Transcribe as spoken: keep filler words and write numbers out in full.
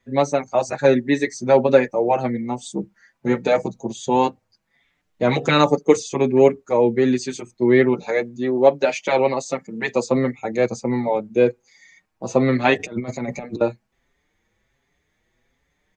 مثلا خلاص اخد البيزكس ده وبدأ يطورها من نفسه ويبدأ ياخد كورسات. يعني ممكن انا اخد كورس سوليد وورك او بي ال سي سوفت وير والحاجات دي، وابدا اشتغل وانا اصلا في البيت، اصمم حاجات، اصمم معدات، اصمم هيكل مكنه كامله.